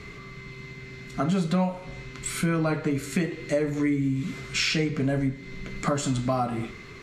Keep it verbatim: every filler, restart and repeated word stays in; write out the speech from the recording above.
I just don't feel like they fit every shape and every person's body.